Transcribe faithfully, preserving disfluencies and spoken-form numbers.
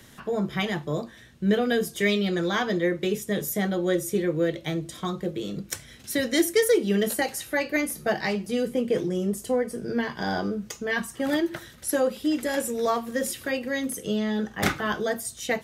apple and pineapple, middle notes geranium and lavender, base notes sandalwood, cedarwood, and tonka bean. So this gives a unisex fragrance, but I do think it leans towards ma um, masculine. So he does love this fragrance, and I thought let's check